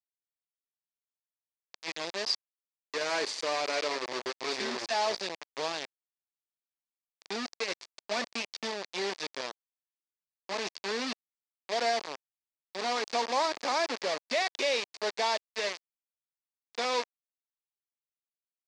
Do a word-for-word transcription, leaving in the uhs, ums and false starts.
You know this? Yeah, I saw it. I don't remember. two thousand one. You did twenty-two years ago. twenty-three? Whatever. You know, it's a long time ago. Decades, for God's sake. So,